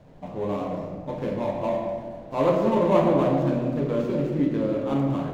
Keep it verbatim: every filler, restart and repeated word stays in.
波浪。OK 哈，好，好了之后的话就完成这个顺序的安排。